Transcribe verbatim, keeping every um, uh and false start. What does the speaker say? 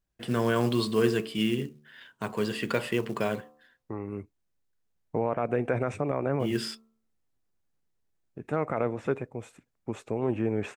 que não é um dos dois aqui, a coisa fica feia pro cara. Hum. O horário é internacional, né, mano? Isso. Então, cara, você tem cos- costume de ir no